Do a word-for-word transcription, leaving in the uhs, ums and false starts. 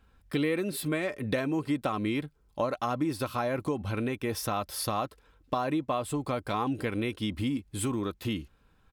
Clearance میں ڈیموں کی تعمیر اور آبی ذخائر کو بھرنے کے ساتھ ساتھ پاری پاسوں کا کام کرنے کی بھی ضرورت تھی۔